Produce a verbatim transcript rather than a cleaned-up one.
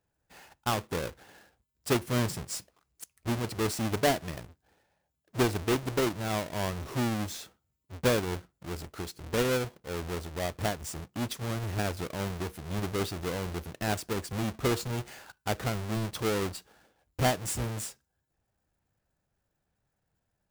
out there. Take, for instance, we went to go see the Batman. There's a big debate now on who's better. Was it Christian Bale or was it Rob Pattinson? Each one has their own different universes, their own different aspects. Me personally, I kind of lean towards Pattinson's